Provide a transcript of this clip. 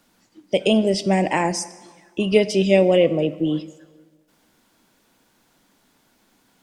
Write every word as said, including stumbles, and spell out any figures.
the Englishman asked, eager to hear what it might be.